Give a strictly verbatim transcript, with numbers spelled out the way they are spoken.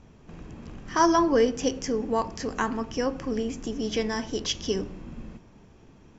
How Long Will IT Take to Walk to Ang Mo Kio Police Divisional H Q